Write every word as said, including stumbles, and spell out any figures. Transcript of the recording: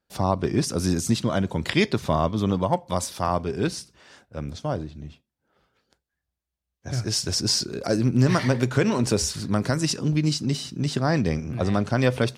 Farbe ist. Also es ist nicht nur eine konkrete Farbe, sondern überhaupt, was Farbe ist. Ähm, das weiß ich nicht. Das ja. ist, das ist, also ne, man, wir können uns das, man kann sich irgendwie nicht, nicht, nicht reindenken. Nee. Also man kann ja vielleicht